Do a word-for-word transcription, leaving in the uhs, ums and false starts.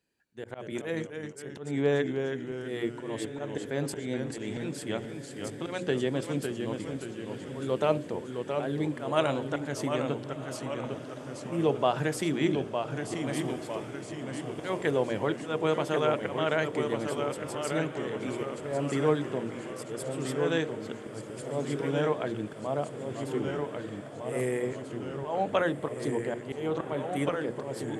de rapidez, de cierto nivel, de conocer la defensa y inteligencia, simplemente James Winston no tiene. Por lo tanto, Alvin Kamara no está recibiendo, y los va a recibir, los va a recibir. Yo creo que lo mejor que le puede pasar a Kamara es que James Winston se siente y Andy Dalton, si eso sucede, aquí primero Alvin Kamara, aquí primero Alvin Kamara. Vamos para el próximo, que aquí hay otro partido que es próximo.